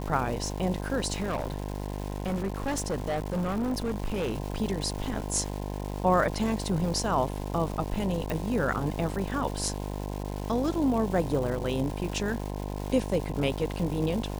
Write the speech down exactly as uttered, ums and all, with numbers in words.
prize and cursed Harold, and requested that the Normans would pay Peter's pence, or a tax to himself of a penny a year on every house, a little more regularly in future, if they could make it convenient